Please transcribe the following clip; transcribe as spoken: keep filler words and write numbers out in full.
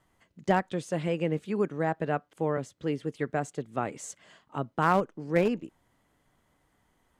Doctor Sahagan, if you would wrap it up for us, please, with your best advice about rabies.